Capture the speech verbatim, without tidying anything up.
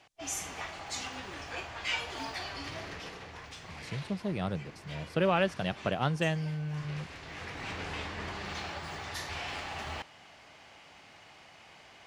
身長制限あるんですね。それはあれですかね、やっぱり安全